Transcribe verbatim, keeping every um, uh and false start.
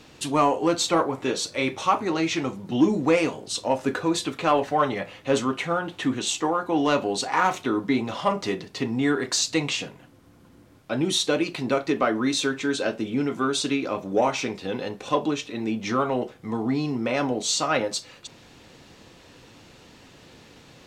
Well, let's start with this. A population of blue whales off the coast of California has returned to historical levels after being hunted to near extinction. A new study conducted by researchers at the University of Washington and published in the journal Marine Mammal Science